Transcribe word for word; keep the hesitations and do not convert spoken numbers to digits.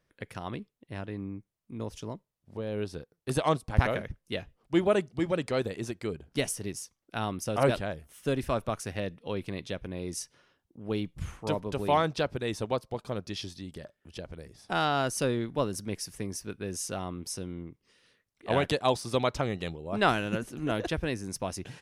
a Kami out in North Geelong. Where is it? Is it on Paco? Paco, yeah. We want to we want to go there. Is it good? Yes, it is. Um, so it's okay. about thirty-five bucks a head, or you can eat Japanese. We probably... De- define Japanese. So what's, what kind of dishes do you get with Japanese? Uh, so, well, there's a mix of things, but there's um some... Uh, I won't get ulcers on my tongue again, will I? No, no, no. No, Japanese isn't spicy.